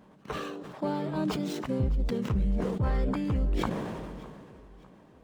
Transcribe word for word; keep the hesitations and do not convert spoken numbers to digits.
Why aren't you scared of me? Why do you care?